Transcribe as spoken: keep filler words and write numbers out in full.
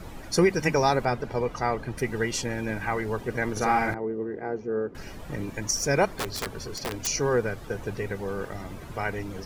So we have to think a lot about the public cloud configuration and how we work with Amazon, how we work with Azure, and, and set up those services to ensure that, that the data we're um, providing is,